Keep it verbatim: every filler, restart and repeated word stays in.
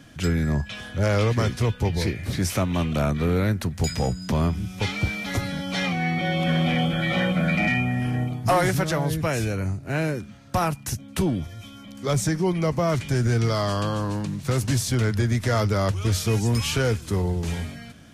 No. Eh, ormai sì, è troppo pop. Sì, ci sta mandando, veramente un po' pop, eh. Un po' pop. Allora che facciamo, Spider? Eh, part due. La seconda parte della um, trasmissione è dedicata a questo concerto